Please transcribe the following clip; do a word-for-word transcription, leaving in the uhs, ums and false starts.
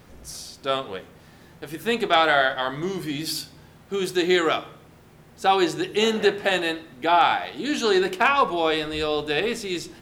don't we? If you think about our, our movies, who's the hero? It's always the independent guy. Usually the cowboy in the old days, he's